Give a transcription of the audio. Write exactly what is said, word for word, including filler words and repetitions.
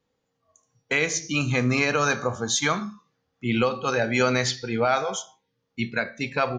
Es ingeniero de profesión, piloto de aviones privados y practica